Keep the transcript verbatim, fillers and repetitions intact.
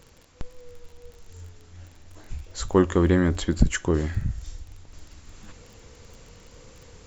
сколько время в цветочкове